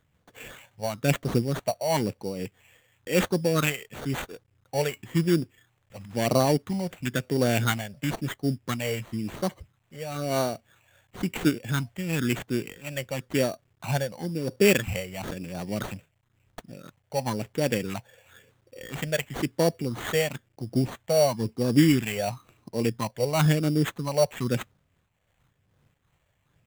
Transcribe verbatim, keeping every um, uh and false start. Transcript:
vaan tästä se vasta alkoi. Escobar siis oli hyvin varautunut, mitä tulee hänen bisneskumppaneihinsa, ja siksi hän työllistyi ennen kaikkea hänen omilla perheenjäseniään varsin kovalla kädellä. Esimerkiksi Pablon serkku Gustavo Gaviria oli Pablon läheinen ystävä lapsuudesta